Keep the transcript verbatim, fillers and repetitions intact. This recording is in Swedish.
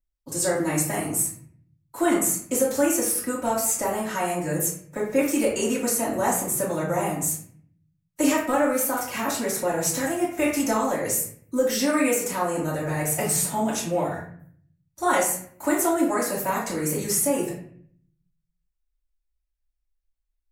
deserve nice things. Quince is a place to scoop up stunning high-end goods for fifty to eighty percent less than similar brands. They have buttery soft cashmere sweaters starting at fifty dollars, luxurious Italian leather bags, and so much more. Plus, Quince only works with factories that use safe,